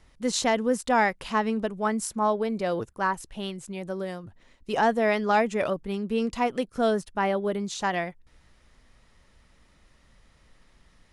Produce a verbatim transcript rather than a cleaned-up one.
The shed was dark, having but one small window with glass panes near the loom, the other and larger opening being tightly closed by a wooden shutter.